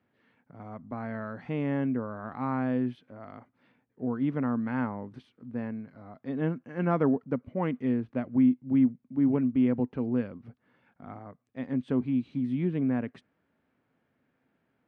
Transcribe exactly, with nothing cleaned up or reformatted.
uh, by our hand or our eyes uh, or even our mouths, then uh, in, in other the point is that we we we wouldn't be able to live, uh, and, and so he he's using that. Ex-